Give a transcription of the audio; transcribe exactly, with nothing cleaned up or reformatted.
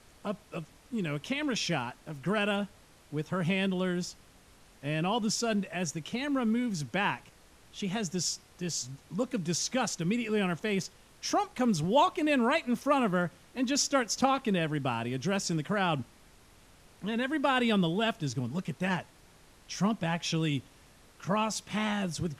a, a you know a camera shot of Greta with her handlers, and all of a sudden, as the camera moves back, she has this this look of disgust immediately on her face. Trump comes walking in right in front of her and just starts talking to everybody, addressing the crowd. And everybody on the left is going, look at that. Trump actually crossed paths with